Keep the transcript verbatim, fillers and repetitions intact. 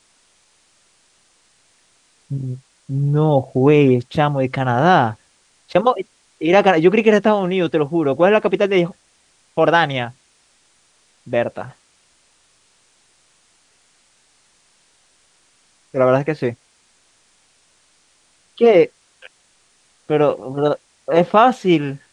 Mm, No juegues, chamo, de Canadá. Chamo, era Cana- yo creí que era Estados Unidos, te lo juro. ¿Cuál es la capital de Jordania? Berta. La verdad es que sí. ¿Qué? Pero, pero es fácil.